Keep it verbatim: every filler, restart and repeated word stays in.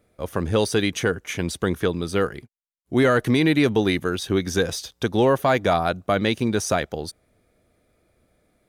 from Hill City Church in Springfield, Missouri. We are a community of believers who exist to glorify God by making disciples